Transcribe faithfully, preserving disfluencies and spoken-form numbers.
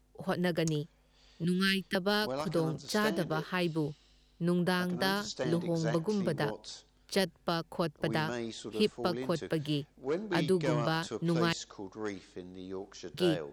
ꯍꯣꯠꯅꯒꯅꯤ꯫ ꯅꯨꯡꯉꯥꯏꯇꯕ ꯈꯨꯗꯣꯡꯆꯥꯗꯕ ꯍꯥꯏꯕꯨ ꯅꯨꯡꯗꯥꯡꯗ ꯂꯨꯍꯣꯡꯕꯒꯨꯝꯕꯗ ꯆꯠꯄ ꯈꯣꯠꯄꯗ ꯍꯤꯞꯄ ꯈꯣꯠꯄꯒꯤ ꯑꯗꯨꯒꯨꯝꯕ ꯅꯨꯡꯉꯥꯏꯒꯤ